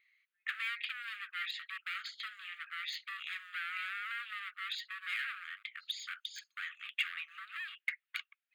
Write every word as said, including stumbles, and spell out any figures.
American University, Boston University, and Loyola University Maryland have subsequently joined the league.